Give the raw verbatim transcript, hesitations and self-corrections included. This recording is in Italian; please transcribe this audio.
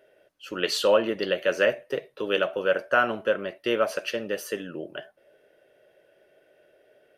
Sulle soglie delle casette, dove la povertà non permetteva s'accendesse il lume.